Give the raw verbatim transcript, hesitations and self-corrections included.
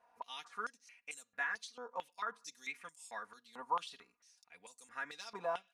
of Oxford and a Bachelor of Arts degree from Harvard University. I welcome Jaime Davila